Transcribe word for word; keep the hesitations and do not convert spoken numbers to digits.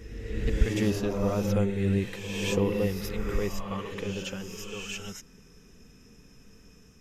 It produces rhizomelic short limbs, increased spinal curvature and distortion of